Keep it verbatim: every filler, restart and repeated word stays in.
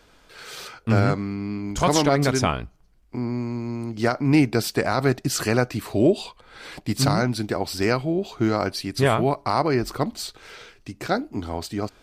Mhm. Ähm, Trotz steigender Zahlen. Mh, ja, nee, das, der R-Wert ist relativ hoch. Die Zahlen mhm. sind ja auch sehr hoch, höher als je zuvor. Ja. Aber jetzt kommt's. Die Krankenhaus, die